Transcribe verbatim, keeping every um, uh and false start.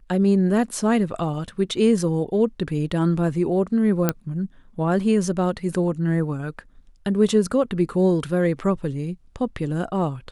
I mean that side of art which is or ought to be done by the ordinary workman while he is about his ordinary work, and which has got to be called very properly popular art.